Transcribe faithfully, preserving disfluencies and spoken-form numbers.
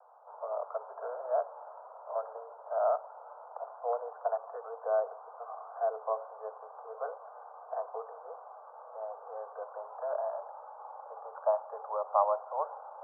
uh, computer here. Only uh, the phone is connected with the help of U S B cable and O T G, and here is the printer, and it is connected to a power source.